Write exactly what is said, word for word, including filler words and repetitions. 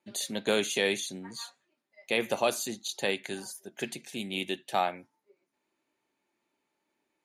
negotiations gave the hostage-takers the critically needed time.